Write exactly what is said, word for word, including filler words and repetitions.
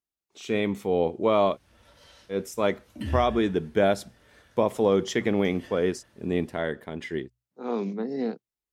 Shameful. Well, it's like probably the best buffalo chicken wing place in the entire country. Oh, man.